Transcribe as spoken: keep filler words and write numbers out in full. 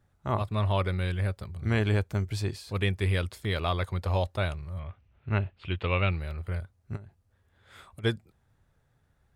Ja. Att man har den möjligheten. På möjligheten, precis. Och det är inte helt fel. Alla kommer inte hata en och Nej. sluta vara vän med en för det. Nej. Och det